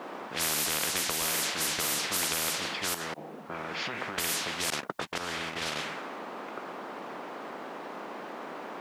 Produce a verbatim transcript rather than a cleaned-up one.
and uh, I think allows for uh, some of that material uh, shrink rate again.